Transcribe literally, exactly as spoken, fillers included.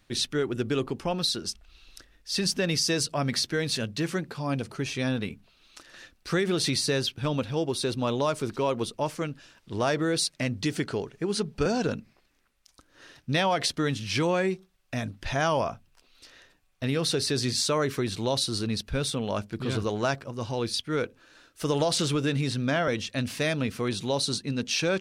Spirit with the biblical promises. Since then, he says, I'm experiencing a different kind of Christianity. Previously, says Helmut Helbel says, my life with God was often laborious and difficult. It was a burden. Now I experience joy and power. And he also says he's sorry for his losses in his personal life because yeah. of the lack of the Holy Spirit, for the losses within his marriage and family, for his losses in the church